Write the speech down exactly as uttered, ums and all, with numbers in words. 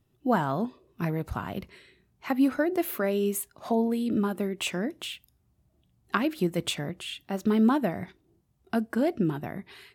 "Well," I replied, "have you heard the phrase, Holy Mother Church? I view the Church as my mother, a good mother